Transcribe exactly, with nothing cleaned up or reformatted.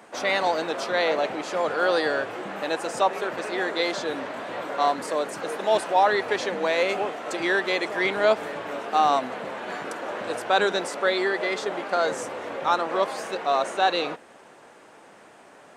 channel in the tray like we showed earlier, and it's a subsurface irrigation. Um, so it's, it's the most water efficient way to irrigate a green roof. Um, it's better than spray irrigation because on a roof uh, setting,